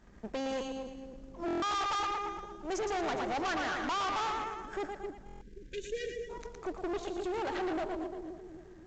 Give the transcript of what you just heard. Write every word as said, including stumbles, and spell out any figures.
ปีบ้าไม่ใช่เลยหมายถึงว่ามันอ่ะบ้าป่ะคือไอ้เชี่ยคือคุณไม่คิดไม่คิดว่าแบบทำเป็นแบบ